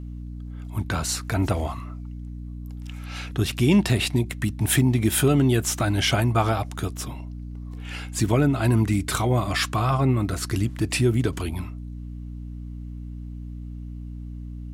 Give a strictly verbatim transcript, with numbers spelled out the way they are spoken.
Und das kann dauern. Durch Gentechnik bieten findige Firmen jetzt eine scheinbare Abkürzung. Sie wollen einem die Trauer ersparen und das geliebte Tier wiederbringen.